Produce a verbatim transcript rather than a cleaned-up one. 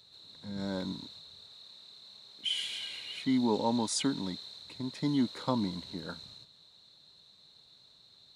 and she will almost certainly continue coming here.